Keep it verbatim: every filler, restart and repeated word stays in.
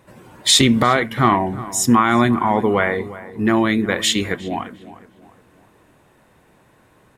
She biked home, smiling all the way, knowing that she had won.